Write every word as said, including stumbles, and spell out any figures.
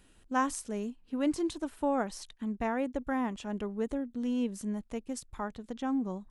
Lastly, he went into the forest and buried the branch under withered leaves in the thickest part of the jungle.